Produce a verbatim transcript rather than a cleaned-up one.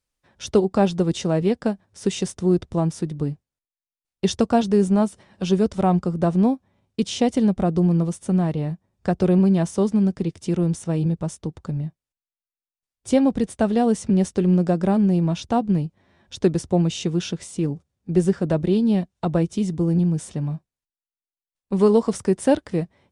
что у каждого человека существует план судьбы, и что каждый из нас живет в рамках давно и тщательно продуманного сценария, который мы неосознанно корректируем своими поступками. Тема представлялась мне столь многогранной и масштабной, что без помощи высших сил, без их одобрения обойтись было немыслимо. В Илоховской церкви